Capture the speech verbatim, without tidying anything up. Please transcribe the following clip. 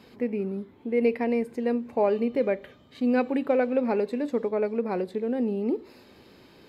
দিইনি। দেন এখানে এসেছিলাম ফল নিতে, বাট সিঙ্গাপুরি কলাগুলো ভালো ছিল, ছোটো কলাগুলো ভালো ছিল না, নিইনি।